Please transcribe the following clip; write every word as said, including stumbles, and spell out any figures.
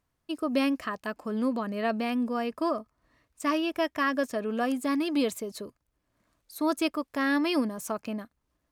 को ब्याङ्क खाता खोल्नु भनेर ब्याङ्क गएको, चाहिएका कागजहरू लैजानै बिर्सेछु। सोचेको कामै हुन सकेन।